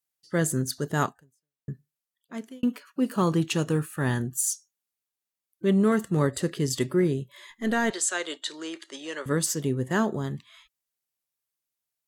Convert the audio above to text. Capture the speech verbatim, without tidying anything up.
presence without concern. I think we called each other friends. When Northmore took his degree, and I decided to leave the university without one,